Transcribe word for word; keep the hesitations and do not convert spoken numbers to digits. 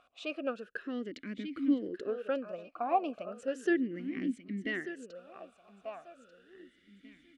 She could not have called it either cold or friendly, or anything so certainly as embarrassed.